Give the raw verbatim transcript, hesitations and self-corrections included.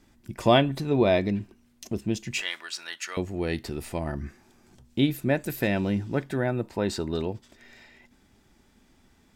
He climbed into the wagon with Mister Chambers, and they drove away to the farm. Eve met the family, looked around the place a little,